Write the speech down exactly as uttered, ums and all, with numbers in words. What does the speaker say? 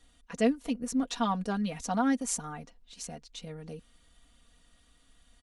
"I don't think there's much harm done yet on either side," she said cheerily.